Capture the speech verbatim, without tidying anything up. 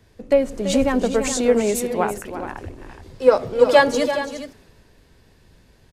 Të gjithë janë të përfshirë në një situatë kriminale. Jo, nuk janë të gjithë.